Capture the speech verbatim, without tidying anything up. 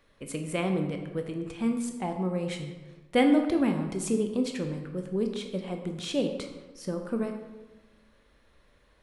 It examined it with intense admiration, then looked around to see the instrument with which it had been shaped so correct.